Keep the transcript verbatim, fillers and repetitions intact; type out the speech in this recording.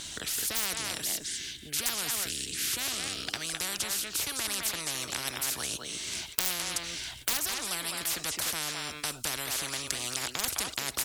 sadness, jealousy, shame. I mean, there are just too many to name, honestly. And as I'm learning to become a better human being, I often ask